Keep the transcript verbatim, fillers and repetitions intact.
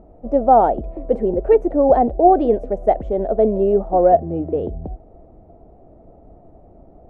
divide between the critical and audience reception of a new horror movie.